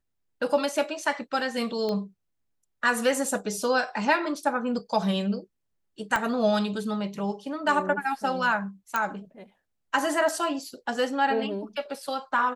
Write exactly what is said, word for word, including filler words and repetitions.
eu comecei a pensar que, por exemplo, às vezes essa pessoa realmente estava vindo correndo e estava no ônibus, no metrô, que não dava para Hum, pegar o sim. celular, sabe? É. Às vezes era só isso, às vezes não era nem Uhum. porque a pessoa estava